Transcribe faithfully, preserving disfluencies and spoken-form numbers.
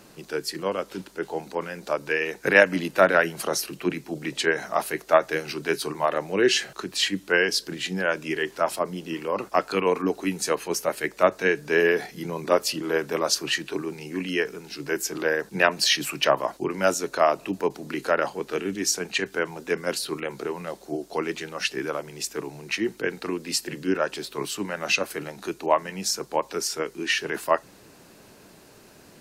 unităților, atât pe componenta de reabilitare a infrastructurii publice afectate în județul Maramureș, cât și pe sprijinirea directă a familiilor, a căror locuințe au fost afectate de inundațiile de la sfârșitul lunii iulie în județele Neamț și Suceava. Urmează ca, după publicarea hotărârii, să începem demersurile împreună cu colegii noștri de la Ministerul Muncii pentru distribuirea acestor sume, în așa fel încât oamenii să poată să își refacă